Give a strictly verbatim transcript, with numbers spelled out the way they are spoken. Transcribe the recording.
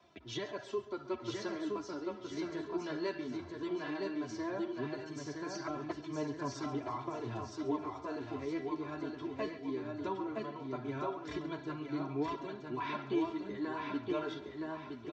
جاءت سلطة ضبط السمع البصري لتكون لبنة ضمن هذا المسار والتي ستسعى لاكتمال تنصيب أعضائها ومختلف هياكلها لتؤدي الدور المنوط بها خدمة للمواطن وحقه في الإعلام بالدرجة